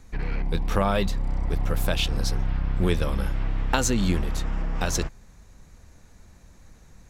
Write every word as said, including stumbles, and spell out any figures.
With pride, with professionalism, with honor. As a unit, as a